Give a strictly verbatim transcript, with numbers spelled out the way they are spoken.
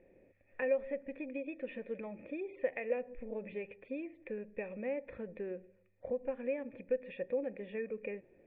Alors cette petite visite au château de Lantis, elle a pour objectif de permettre de reparler un petit peu de ce château. On a déjà eu l'occasion